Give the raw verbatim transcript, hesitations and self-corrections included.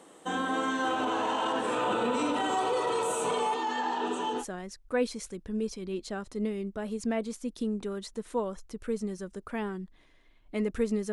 Size graciously permitted each afternoon by His Majesty King George the Fourth to prisoners of the Crown, and the prisoners